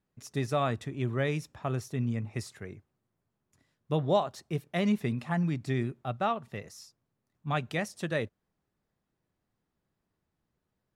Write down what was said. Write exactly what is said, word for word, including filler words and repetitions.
its desire to erase Palestinian history. But what, if anything, can we do about this? My guest today